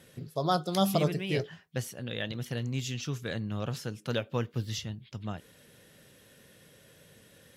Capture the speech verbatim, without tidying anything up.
فما ما فرق كثير. بس انه يعني مثلا نيجي نشوف بانه راسل طلع بول بوزيشن، طب ما